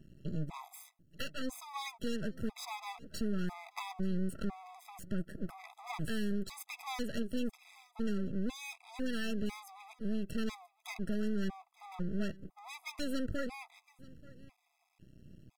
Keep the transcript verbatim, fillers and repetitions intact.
Yes. So I give a quick shout out to our admins on our Facebook group. Um, just because I think, you know, we, you and I, because we, we kind of get going on um, what we think is important.